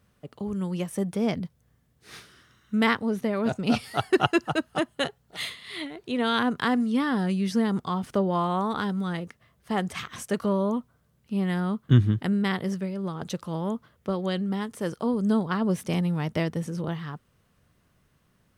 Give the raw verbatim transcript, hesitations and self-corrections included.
Like, oh, no, yes, it did. Matt was there with me. You know, I'm, I'm, yeah, usually I'm off the wall. I'm like fantastical, you know, mm-hmm. and Matt is very logical. But when Matt says, oh, no, I was standing right there, this is what happened.